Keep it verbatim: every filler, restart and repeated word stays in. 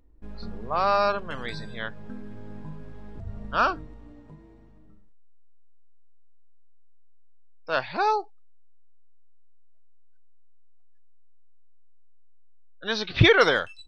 There's a lot of memories in here. Huh? The hell? And there's a computer there.